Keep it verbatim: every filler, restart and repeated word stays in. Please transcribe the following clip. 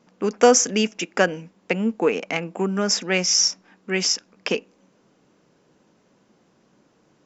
Lotus Leaf Chicken, Png Kueh and Glutinous Rice Rice Cake